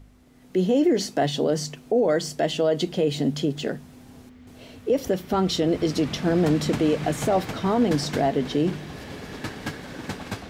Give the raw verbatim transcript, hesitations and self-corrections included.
behavior specialist, or special education teacher. If the function is determined to be a self-calming strategy,